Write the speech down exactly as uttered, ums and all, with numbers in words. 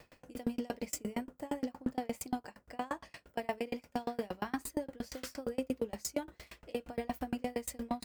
y también la presidenta de la Junta de Vecinos Cascada para ver el estado de avance del proceso de titulación eh, para la familia de Sermón